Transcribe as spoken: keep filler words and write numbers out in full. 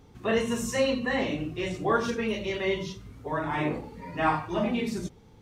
But it's the same thing. It's worshiping an image or an idol. Now, let me give you some